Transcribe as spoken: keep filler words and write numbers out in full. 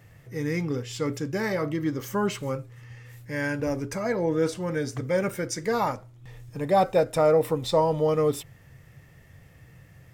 in English. So today I'll give you the first one, and uh, the title of this one is The Benefits of God. And I got that title from Psalm one oh three.